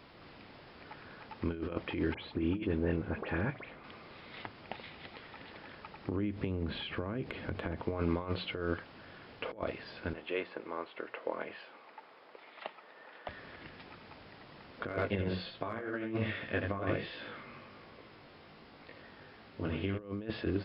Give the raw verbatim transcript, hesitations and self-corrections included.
Move up to your speed and then attack. Reaping Strike. Attack one monster twice, an adjacent monster twice. Got Inspiring Advice. When a hero misses,